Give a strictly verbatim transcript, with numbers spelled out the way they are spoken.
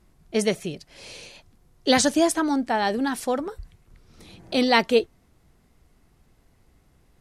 Es decir, la sociedad está montada de una forma en la que